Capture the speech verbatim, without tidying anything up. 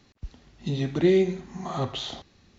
easybrain maps